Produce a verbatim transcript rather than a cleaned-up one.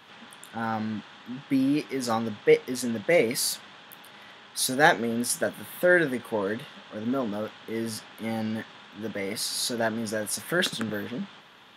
um, B is on the bit is in the bass, so that means that the third of the chord, or the middle note, is in the bass, so that means that it's the first inversion.